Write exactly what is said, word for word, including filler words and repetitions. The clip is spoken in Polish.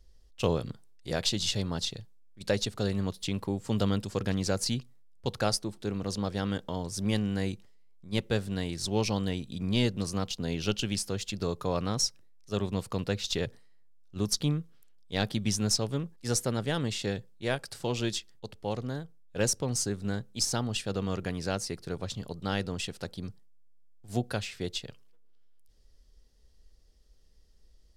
Czołem, jak się dzisiaj macie? Witajcie w kolejnym odcinku Fundamentów Organizacji, podcastu, w którym rozmawiamy o zmiennej, niepewnej, złożonej i niejednoznacznej rzeczywistości dookoła nas, zarówno w kontekście ludzkim, jak i biznesowym, i zastanawiamy się, jak tworzyć odporne, responsywne i samoświadome organizacje, które właśnie odnajdą się w takim wuka świecie.